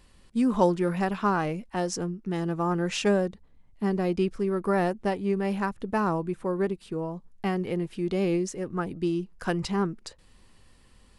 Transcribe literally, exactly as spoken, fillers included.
You hold your head high, as a man of honor should, and I deeply regret that you may have to bow before ridicule, and in a few days it might be contempt.